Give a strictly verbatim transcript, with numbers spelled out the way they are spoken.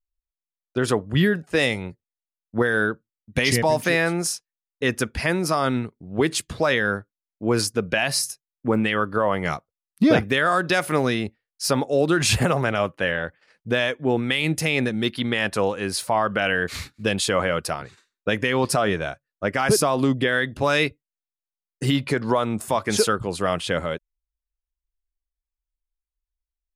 there's a weird thing where baseball fans, it depends on which player was the best when they were growing up. Yeah. Like there are definitely some older gentlemen out there that will maintain that Mickey Mantle is far better than Shohei Ohtani. Like they will tell you that. Like I but, saw Lou Gehrig play. He could run fucking so, circles around Shohei.